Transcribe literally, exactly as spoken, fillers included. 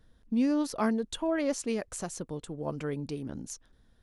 Mules are notoriously accessible to wandering demons.